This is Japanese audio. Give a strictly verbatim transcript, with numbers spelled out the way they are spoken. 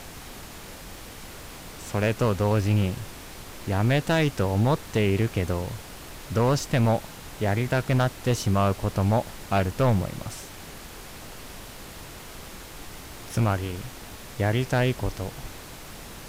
それと同時に、やめたいと思っているけど、どうしてもやりたくなってしまうこともあると思います。つまり、やりたいこと、